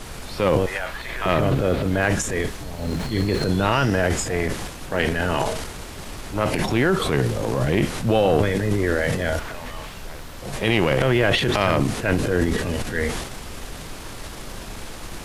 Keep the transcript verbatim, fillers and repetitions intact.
So, well, yeah, um, you know, the, the MagSafe, um, you can get the non-MagSafe right now. Not the clear clear though, right? Whoa. Oh, wait, maybe you're right, yeah. Anyway. Oh yeah, it should have um, ten thirty twenty-three.